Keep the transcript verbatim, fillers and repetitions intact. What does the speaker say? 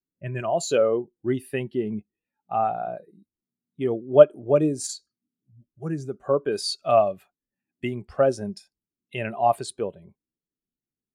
And then also rethinking, uh, you know, what what is what is the purpose of being present in an office building